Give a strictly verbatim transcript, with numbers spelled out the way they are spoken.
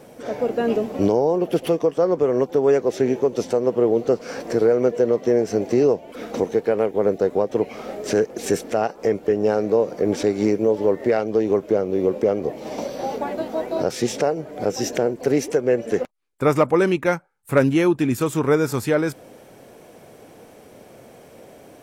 ¿Está cortando? No, no te estoy cortando, pero no te voy a conseguir contestando preguntas que realmente no tienen sentido, porque Canal cuarenta y cuatro se, se está empeñando en seguirnos golpeando y golpeando y golpeando. Así están, así están, tristemente. Tras la polémica, Franier utilizó sus redes sociales